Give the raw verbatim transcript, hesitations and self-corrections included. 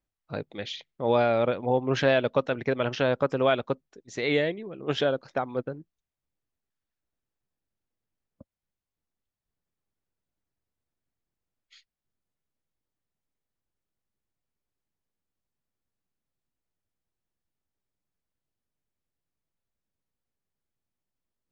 طيب ماشي. هو هو ملوش اي علاقات قبل كده؟ ملوش اي علاقات اللي هو علاقات نسائية يعني، ولا ملوش أي علاقات عامة؟